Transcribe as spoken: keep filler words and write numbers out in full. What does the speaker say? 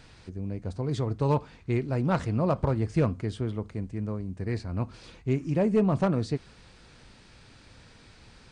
de una ikastola y sobre todo eh, la imagen, ¿no? La proyección, que eso es lo que entiendo interesa, ¿no? Eh, Iraide Manzano, ese